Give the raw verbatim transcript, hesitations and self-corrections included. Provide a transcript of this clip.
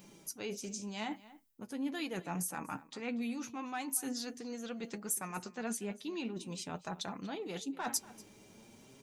w swojej dziedzinie, no to nie dojdę tam sama. Czyli jakby już mam mindset, że to nie zrobię tego sama. To teraz jakimi ludźmi się otaczam? No i wiesz, i patrz.